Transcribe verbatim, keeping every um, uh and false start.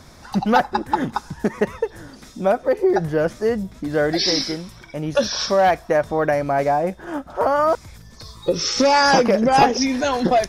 my, my friend here, Justin, he's already taken, and he's cracked that Fortnite, my guy. Huh? Fuck, bro, she's on my